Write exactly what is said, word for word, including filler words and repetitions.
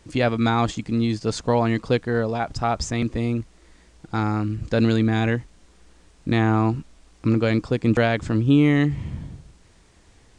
If you have a mouse, you can use the scroll on your clicker. A laptop, same thing. Um, doesn't really matter. Now I'm going to go ahead and click and drag from here.